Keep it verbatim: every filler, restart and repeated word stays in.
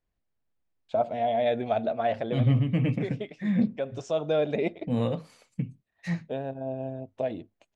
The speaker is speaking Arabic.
مش عارف اي حاجه دي معلقه معايا، خلي بالك. كان تصاغ ده ولا ايه؟ آه. آه طيب.